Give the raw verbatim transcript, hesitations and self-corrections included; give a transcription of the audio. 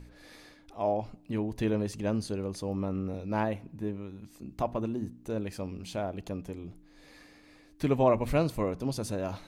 Ja, jo, till en viss gräns är det väl så, men nej, det tappade lite liksom kärleken till till att vara på Friends förut, det måste jag säga.